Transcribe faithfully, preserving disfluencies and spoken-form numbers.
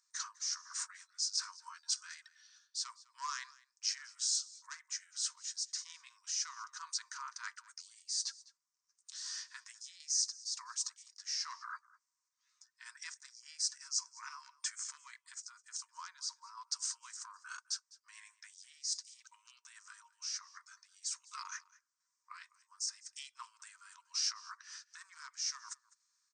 cup sugar-free, and this is how wine is made. So wine juice, grape juice, which is teeming with sugar, comes in contact with yeast. And the yeast starts to eat the sugar. And if the yeast is allowed to fully, if the, if the wine is allowed to fully ferment, meaning the yeast eat all the available sugar, then the yeast will die, right? Once they've eaten all the available sugar, then you have a sugar